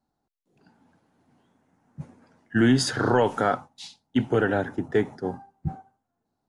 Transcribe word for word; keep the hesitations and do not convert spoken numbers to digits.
Luis Roca y por el Arq.